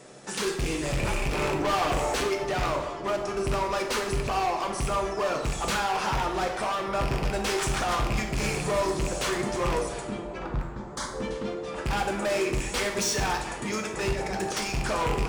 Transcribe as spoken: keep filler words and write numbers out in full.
Looking at I'm raw, get down, run through the zone like Chris Paul. I'm somewhere, I'm out high like Carmelo when the Knicks come. You deep rows with the free throws. I done made every shot. You the thing, I got the cheat code.